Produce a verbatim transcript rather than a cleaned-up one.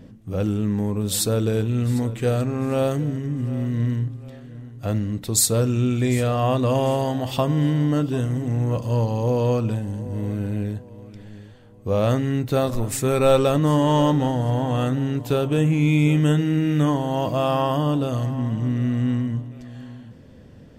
والمرسل المكرم أن تصلي على محمد وآله وأن تغفر لنا ما أنت به منا أعلم